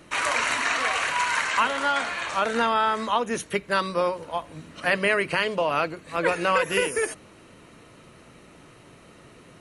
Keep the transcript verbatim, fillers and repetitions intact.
I don't know. I don't know. Um, I'll just pick number... Uh, and Mary came by. I, I got no idea.